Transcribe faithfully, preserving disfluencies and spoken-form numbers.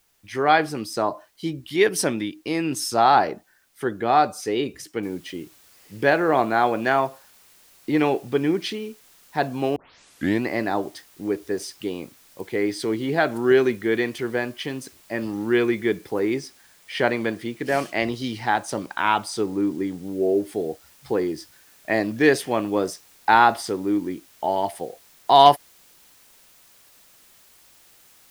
drives himself. He gives him the inside. For God's sakes, Bonucci. Better on that one. Now, you know, Bonucci had moments in and out with this game. Okay, so he had really good interventions and really good plays shutting Benfica down, and he had some absolutely woeful plays. And this one was absolutely awful. Awful.